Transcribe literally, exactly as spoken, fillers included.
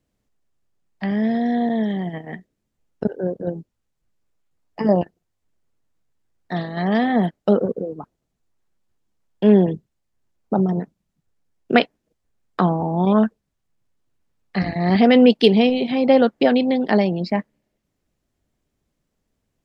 อาเออๆๆเอออาเออๆๆว่ะอืมประมาณนั้นไม่อ๋ออาให้มันมีกลิ่นให้ให้ได้รสเปรี้ยวนิดหนึ่งอะไรอย่างงี้ใช่